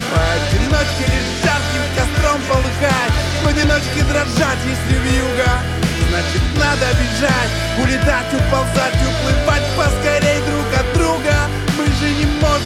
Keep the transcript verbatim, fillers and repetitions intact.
Одиночке лишь жарким костром полыхать, в одиночке дрожать, если вьюга. Значит, надо бежать, улетать, уползать, уплывать поскорей друг от друга. Мы же не можем